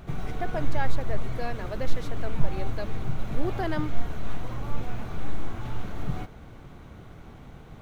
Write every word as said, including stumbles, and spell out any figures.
अष्टपञ्चाशदधिकनवदशशतं पर्यन्तं नूतनं